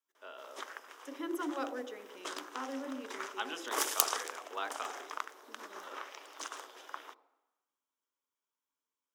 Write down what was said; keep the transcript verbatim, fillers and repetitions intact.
Uh, Depends on what we're drinking. Father, what are you drinking? I'm just drinking coffee right now, black coffee.